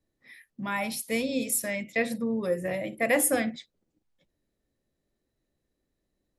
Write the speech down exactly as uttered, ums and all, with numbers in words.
Mas tem isso, é entre as duas, é interessante.